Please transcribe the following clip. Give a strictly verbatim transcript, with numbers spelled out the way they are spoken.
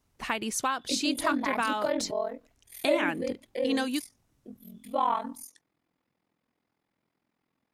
Heidi Swapp, it she talked about, and, with, uh, you know, you... bombs.